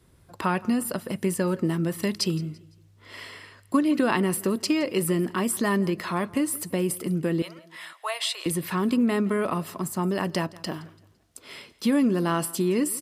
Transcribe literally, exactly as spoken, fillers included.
partners of episode number thirteen. Gunnhildur Einarsdottir is an Icelandic harpist based in Berlin, where she is a founding member of Ensemble Adapter. During the last years,